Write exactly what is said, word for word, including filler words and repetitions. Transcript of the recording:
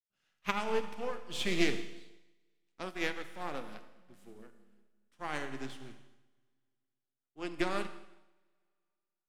How important she is. I don't think I ever thought of that before, prior to this week. When God